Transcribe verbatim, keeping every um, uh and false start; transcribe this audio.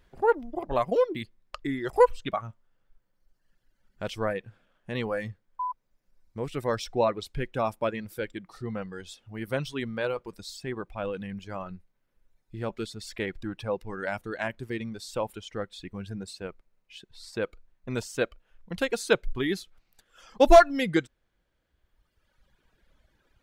That's right. Anyway, most of our squad was picked off by the infected crew members. We eventually met up with a Saber pilot named John. He helped us escape through teleporter after activating the self-destruct sequence in the sip. Sh sip. In the sip. We're gonna take a sip, please. Oh, pardon me, good...